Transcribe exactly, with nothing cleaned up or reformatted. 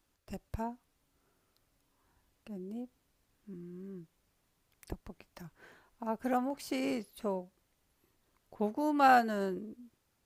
대파, 깻잎, 음, 떡볶이탕. 아, 그럼 혹시 저 고구마는